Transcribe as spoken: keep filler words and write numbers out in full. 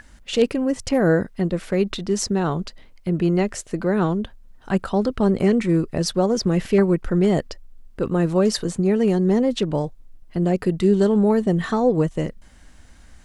Shaken with terror and afraid to dismount and be next the ground, I called upon Andrew as well as my fear would permit, but my voice was nearly unmanageable, and I could do little more than howl with it.